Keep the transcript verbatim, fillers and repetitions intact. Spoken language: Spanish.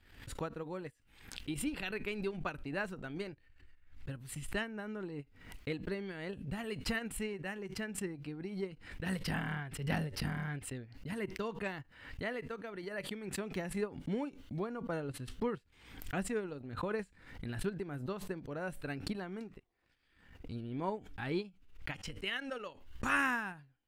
los cuatro goles. Y sí, Harry Kane dio un partidazo también. Pero pues si están dándole el premio a él, dale chance, dale chance de que brille. Dale chance, dale chance. Ya le toca, ya le toca brillar a Heung-min Son, que ha sido muy bueno para los Spurs. Ha sido de los mejores en las últimas dos temporadas tranquilamente. Y Mimou ahí cacheteándolo. ¡Pah!